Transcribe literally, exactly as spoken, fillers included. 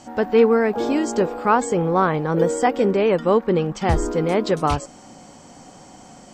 but they were accused of crossing line on the second day of opening test in Ejebas.